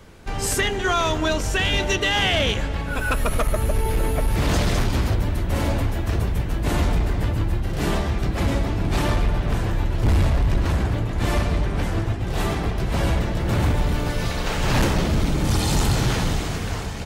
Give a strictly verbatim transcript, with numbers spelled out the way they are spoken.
Syndrome will save the day!